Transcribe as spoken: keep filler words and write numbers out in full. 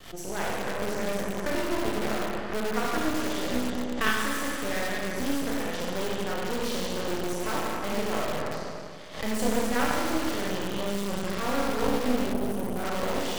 His life represents a critical window where proper nutrition, access to care, and disease prevention lay the foundation for baby's health and development. And so his now complete journey aims to empower global communities in Bangladesh